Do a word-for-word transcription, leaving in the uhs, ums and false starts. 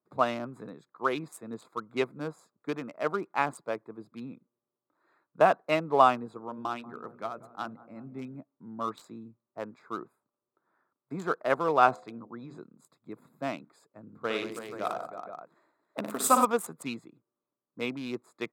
plans and his grace and his forgiveness, good in every aspect of his being. That end line is a reminder of God's unending mercy and truth. These are everlasting reasons to give thanks and praise to God. And for some of us, it's easy. Maybe it's